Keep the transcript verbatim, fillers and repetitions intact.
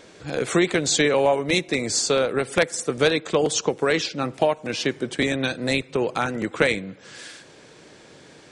frequency of our meetings uh, reflects the very close cooperation and partnership between uh, NATO and Ukraine.